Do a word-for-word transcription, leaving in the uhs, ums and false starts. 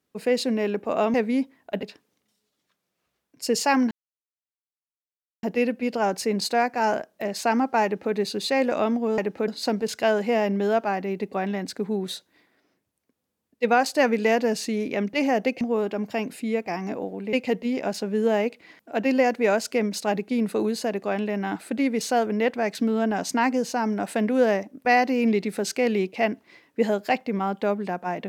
professionelle på området, vi og det. Tilsammen har dette bidraget til en større grad af samarbejde på det sociale område, som beskrevet her af en medarbejder i Det Grønlandske Hus. Det var også der, vi lærte at sige, jamen det her, det kan området omkring fire gange årligt. Det kan de, og så videre, ikke? Og det lærte vi også gennem strategien for udsatte grønlændere, fordi vi sad ved netværksmøderne og snakkede sammen og fandt ud af, hvad er det egentlig, de forskellige kan. Vi havde rigtig meget dobbeltarbejde.